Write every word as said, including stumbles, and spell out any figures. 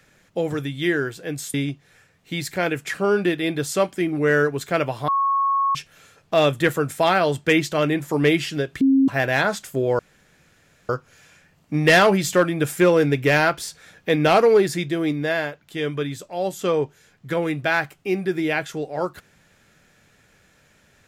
over the years, and see he's kind of turned it into something where it was kind of a hodgepodge of different files based on information that people had asked for. Now he's starting to fill in the gaps, and not only is he doing that, Kim, but he's also going back into the actual archive